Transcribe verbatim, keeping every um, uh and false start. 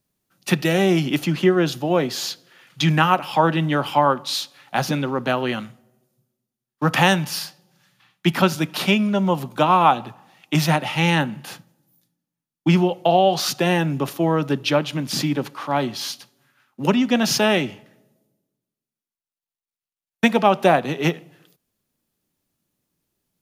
Today, if you hear his voice, do not harden your hearts as in the rebellion. Repent, because the kingdom of God is at hand. We will all stand before the judgment seat of Christ. What are you going to say? Think about that. It, it,